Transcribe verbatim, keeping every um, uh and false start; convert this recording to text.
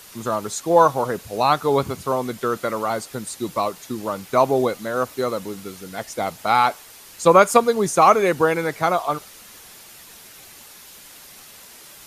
comes around to score. Jorge Polanco with a throw in the dirt that Arraez couldn't scoop out. Two-run double with Merrifield. I believe this is the next at bat. So that's something we saw today, Brandon, that kind of un-